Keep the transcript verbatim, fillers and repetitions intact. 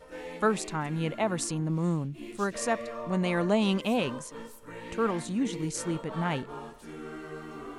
First time he had ever seen the moon, for except when they are laying eggs. Turtles usually sleep at night.